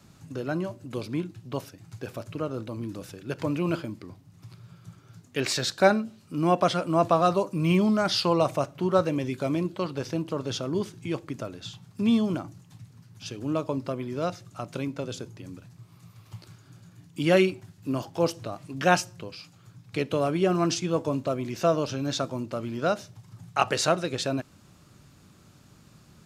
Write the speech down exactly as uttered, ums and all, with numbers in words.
del año dos mil doce, de facturas del dos mil doce. Les pondré un ejemplo. El SESCAN no ha, pasado, no ha pagado ni una sola factura de medicamentos de centros de salud y hospitales. Ni una, según la contabilidad a treinta de septiembre. Y ahí nos consta gastos que todavía no han sido contabilizados en esa contabilidad, a pesar de que se han